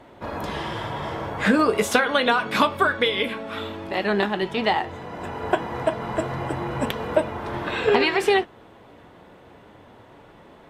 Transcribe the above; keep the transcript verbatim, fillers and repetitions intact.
Who certainly not comfort me. I don't know how to do that. Have you ever seen a